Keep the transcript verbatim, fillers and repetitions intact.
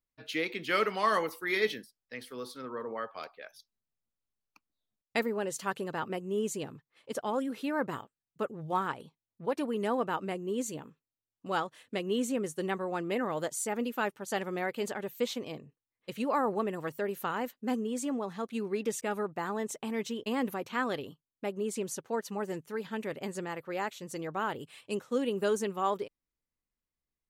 Jake and Joe tomorrow with free agents. Thanks for listening to the RotoWire podcast. Everyone is talking about magnesium. It's all you hear about. But why? What do we know about magnesium? Well, magnesium is the number one mineral that seventy-five percent of Americans are deficient in. If you are a woman over thirty-five, magnesium will help you rediscover balance, energy, and vitality. Magnesium supports more than three hundred enzymatic reactions in your body, including those involved in